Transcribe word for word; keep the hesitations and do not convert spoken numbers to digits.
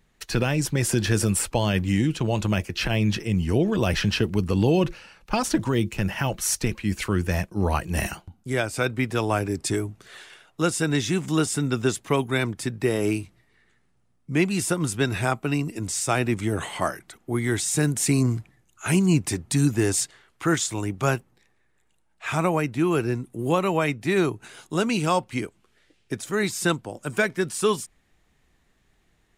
If today's message has inspired you to want to make a change in your relationship with the Lord, Pastor Greg can help step you through that right now. Yes, I'd be delighted to. Listen, as you've listened to this program today, maybe something's been happening inside of your heart where you're sensing, I need to do this personally, but how do I do it? And what do I do? Let me help you. It's very simple. In fact, it's so